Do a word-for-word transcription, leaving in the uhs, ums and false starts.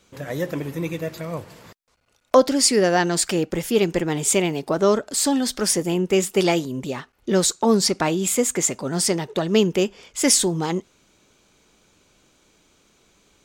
Allá también le tiene que dar trabajo. Otros ciudadanos que prefieren permanecer en Ecuador son los procedentes de la India. Los once países que se conocen actualmente se suman